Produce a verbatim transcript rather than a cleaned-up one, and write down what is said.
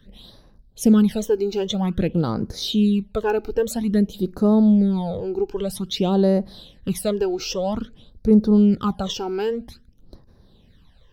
se manifestă din ce în ce mai pregnant și pe care putem să-l identificăm în grupurile sociale extrem de ușor, printr-un atașament